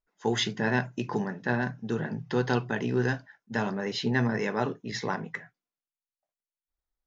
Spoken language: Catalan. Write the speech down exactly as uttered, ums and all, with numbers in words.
Fou citada i comentada durant tot el període de la medicina medieval islàmica.